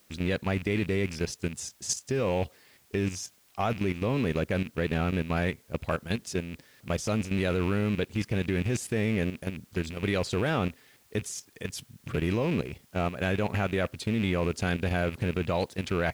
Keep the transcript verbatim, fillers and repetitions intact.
and yet my day-to-day existence still is oddly lonely. Like I'm right now, I'm in my apartment and my son's in the other room, but he's kind of doing his thing and, and there's nobody else around. It's, it's pretty lonely. Um, and I don't have the opportunity all the time to have kind of adult interaction